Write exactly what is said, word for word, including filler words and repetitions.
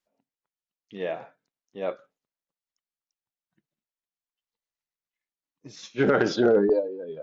Yeah. Yep. Sure, sure. Yeah, yeah,